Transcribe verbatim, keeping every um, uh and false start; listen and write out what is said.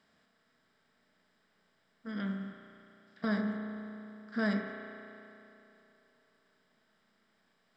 うんうん。はい。はい。